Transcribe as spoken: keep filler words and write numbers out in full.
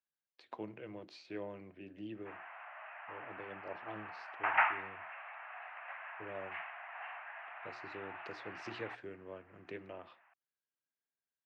Die Grundemotionen wie Liebe, äh, aber eben auch Angst irgendwie oder weißt du, so, dass wir uns sicher fühlen wollen und demnach